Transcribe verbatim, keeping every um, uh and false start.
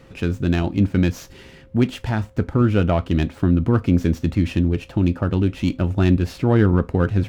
such as the now infamous Which Path to Persia document from the Brookings Institution, which Tony Cartalucci of Land Destroyer Report has